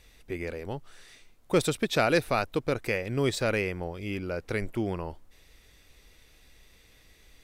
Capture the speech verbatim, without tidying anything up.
spiegheremo. Questo speciale è fatto perché noi saremo il trentuno